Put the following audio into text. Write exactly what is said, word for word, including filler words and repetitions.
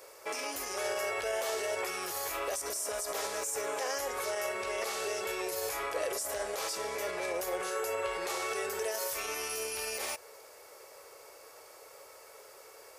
Día para ti, las cosas buenas se tardan en venir, pero esta noche mi amor no tendrá fin.